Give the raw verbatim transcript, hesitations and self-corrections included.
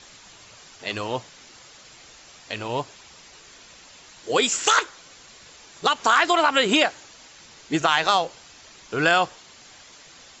ไอ้หนูไอ้หนูโอ้ยสัตว์รับสายโทรศัพท์เลยเฮียมีสายเข้าเร็วๆ